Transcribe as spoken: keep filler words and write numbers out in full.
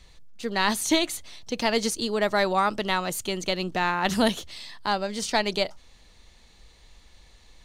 gymnastics to kind of just eat whatever I want, but now my skin's getting bad. Like, um, I'm just trying to get